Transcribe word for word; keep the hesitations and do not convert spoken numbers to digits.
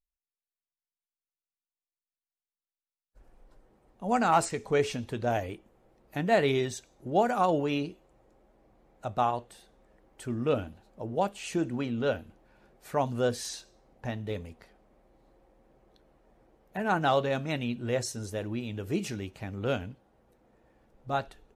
I want to ask a question today, and that is, what are we about to learn, or what should we learn from this pandemic? And I know there are many lessons that we individually can learn, but